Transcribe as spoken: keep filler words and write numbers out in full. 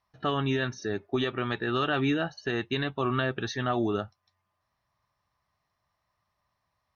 estadounidense cuya prometedora vida se detiene por una depresión aguda.